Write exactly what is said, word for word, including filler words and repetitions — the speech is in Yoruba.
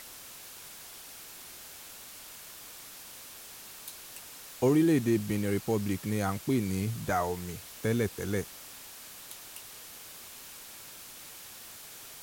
Orílẹ̀-èdè Benin Republic ni à ń pè ní Dahomey tẹ́lẹ̀tẹ́lẹ̀.